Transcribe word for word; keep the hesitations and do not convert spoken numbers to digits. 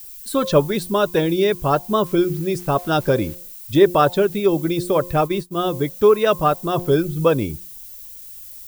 ઓગણીસો છવ્વીસમાં તેણીએ ફાતમા ફિલ્મ્સની સ્થાપના કરી, જે પાછળથી ઓગણીસો અઠ્ઠાવીસમાં વિક્ટોરિયા ફાતમા ફિલ્મ્સ બની.